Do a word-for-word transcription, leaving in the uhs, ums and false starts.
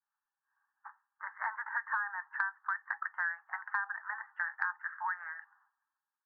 This ended her time as Transport Secretary and Cabinet Minister after four years.